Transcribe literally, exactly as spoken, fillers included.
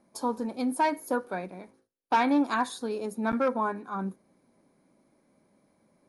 told an Inside Soap writer, "Finding Ashley is number one on